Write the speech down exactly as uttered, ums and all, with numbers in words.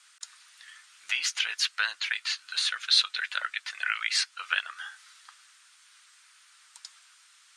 These threads penetrate the surface of their target and release a venom.